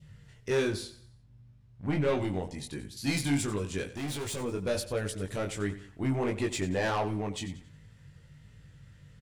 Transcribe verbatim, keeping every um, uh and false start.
is we know we want these dudes. These dudes are legit. These are some of the best players in the country. We want to get you now. We want you